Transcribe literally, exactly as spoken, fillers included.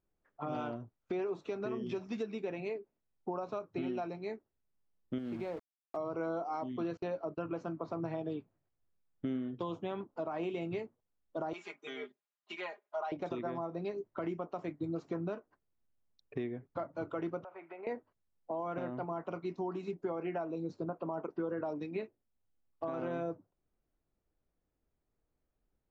आ, हाँ। फिर उसके अंदर हम ठीक। जल्दी जल्दी करेंगे, थोड़ा सा तेल हम्म। डालेंगे, ठीक हम्म। है। और आपको हम्म। जैसे अदरक लहसुन पसंद है नहीं, हम्म। तो उसमें हम राई लेंगे, राई फेंक देंगे, हम्म। ठीक है। राई का ठीक तड़का है। मार देंगे, कड़ी पत्ता फेंक देंगे उसके अंदर, ठीक है। क- कड़ी पत्ता फेंक देंगे, और हाँ। टमाटर की थोड़ी सी प्योरी डाल देंगे उसके अंदर, टमाटर प्योरी डाल देंगे। और हाँ।